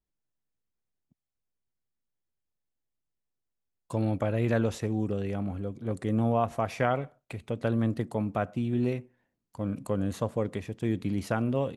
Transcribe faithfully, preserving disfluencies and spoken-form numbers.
como para ir a lo seguro, digamos, lo, lo que no va a fallar, que es totalmente compatible con, con el software que yo estoy utilizando